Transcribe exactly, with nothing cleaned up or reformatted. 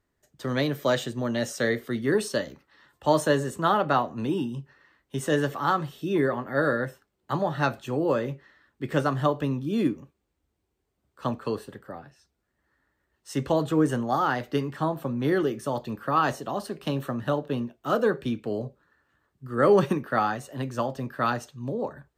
To remain in flesh is more necessary for your sake. Paul says it's not about me. He says if I'm here on earth, I'm going to have joy because I'm helping you come closer to Christ. See, Paul's joys in life didn't come from merely exalting Christ. It also came from helping other people grow in Christ and exalting Christ more.